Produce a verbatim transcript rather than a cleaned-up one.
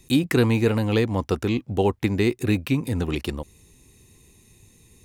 ഈ ക്രമീകരണങ്ങളെ മൊത്തത്തിൽ ബോട്ടിന്റെ റിഗ്ഗിംഗ് എന്ന് വിളിക്കുന്നു.